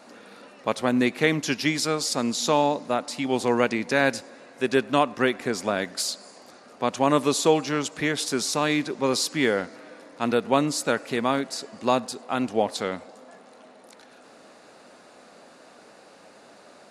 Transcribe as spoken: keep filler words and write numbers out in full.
But when they came to Jesus and saw that he was already dead, they did not break his legs. But one of the soldiers pierced his side with a spear, and at once there came out blood and water.